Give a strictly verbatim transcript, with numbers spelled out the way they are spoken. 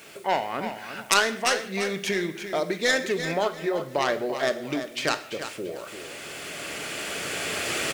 on, I invite you to uh, begin to mark your Bible at Luke chapter four.